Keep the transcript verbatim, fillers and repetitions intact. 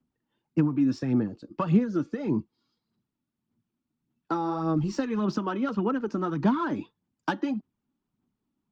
it would be the same answer. But here's the thing. Um, he said he loves somebody else, but what if it's another guy? I think